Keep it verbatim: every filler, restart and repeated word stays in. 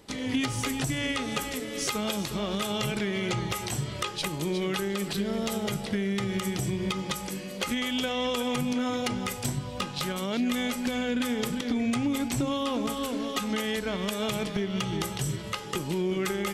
किसके सहारे छोड़ जाते हो, खिलौना जान कर तुम तो मेरा दिल तोड़